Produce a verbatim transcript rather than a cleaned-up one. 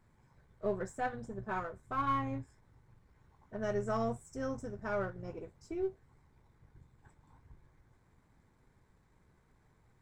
over seven to the power of five, and that is all still to the power of negative two.